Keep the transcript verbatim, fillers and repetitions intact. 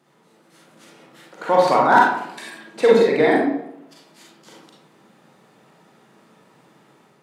Cross like that. Tilt it again.